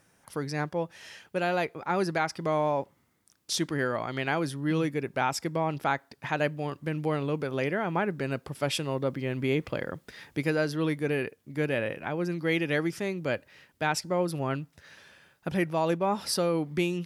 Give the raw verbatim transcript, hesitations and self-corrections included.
for example. But I like I was a basketball superhero. I mean, I was really good at basketball. In fact, had I born, been born a little bit later, I might have been a professional W N B A player because I was really good at good at it. I wasn't great at everything, but basketball was one. I played volleyball, so being